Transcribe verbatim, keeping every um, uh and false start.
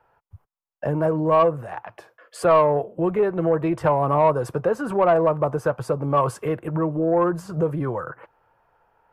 And I love that. So we'll get into more detail on all of this, but this is what I love about this episode the most. It, it rewards the viewer.